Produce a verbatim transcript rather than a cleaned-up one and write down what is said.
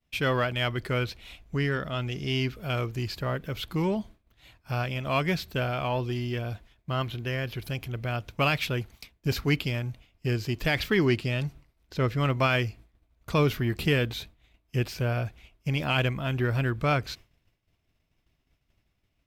show right now because we are on the eve of the start of school uh, in August. Uh, all the uh, moms and dads are thinking about, well, actually, this weekend is the tax-free weekend. So if you want to buy clothes for your kids, it's uh, any item under a hundred bucks.